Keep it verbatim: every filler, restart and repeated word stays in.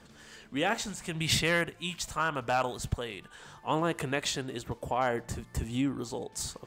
Reactions can be shared each time a battle is played. Online connection is required to, to view results.